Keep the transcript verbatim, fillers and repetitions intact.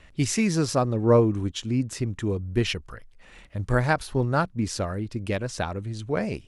He sees us on the road which leads him to a bishopric, and perhaps will not be sorry to get us out of his way.